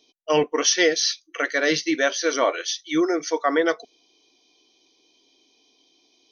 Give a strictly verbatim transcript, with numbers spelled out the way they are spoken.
El procés requereix diverses hores i un enfocament acurat.